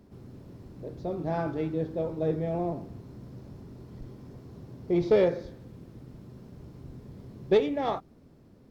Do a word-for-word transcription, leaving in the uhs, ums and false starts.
But sometimes he just don't leave me alone. He says, be not